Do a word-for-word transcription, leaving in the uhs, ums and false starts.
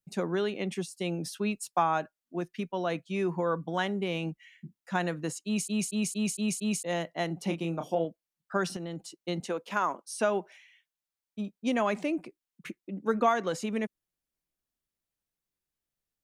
to a really interesting sweet spot with people like you who are blending kind of this east, east, east, east, east, east, and, and taking the whole person into, into account. So, you know, I think regardless, even if